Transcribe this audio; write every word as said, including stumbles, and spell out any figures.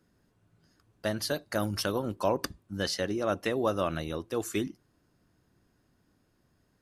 Pensa que a un segon colp deixaria la teua dona i el teu fill...